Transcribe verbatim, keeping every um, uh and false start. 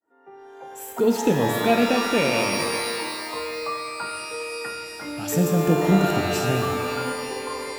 少しでも好かれたくて。浅井さんとコンタクトにしないの？